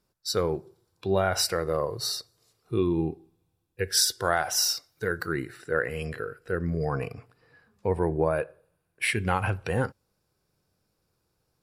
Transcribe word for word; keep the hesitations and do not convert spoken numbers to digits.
So blessed are those who express their grief, their anger, their mourning over what should not have been.